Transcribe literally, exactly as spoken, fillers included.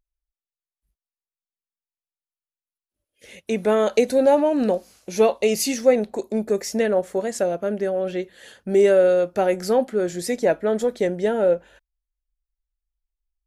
Eh ben, étonnamment, non. Genre, et si je vois une, co- une coccinelle en forêt, ça va pas me déranger. Mais euh, par exemple, je sais qu'il y a plein de gens qui aiment bien. euh,